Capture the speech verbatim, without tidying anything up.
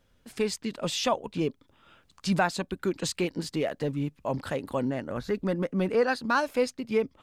festligt og sjovt hjem. De var så begyndt at skændes der, da vi omkring Grønland også, ikke? Men, men, men ellers meget festligt hjem,